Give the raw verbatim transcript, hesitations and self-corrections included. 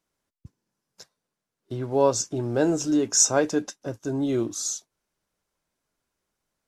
He was immensely excited at the news.